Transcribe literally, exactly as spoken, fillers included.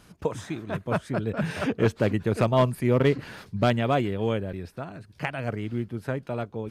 Posible, posible. Ez dakit, zama ontzi horri, baina bai egoerari, ez da? Karagarri iruditu zaitalako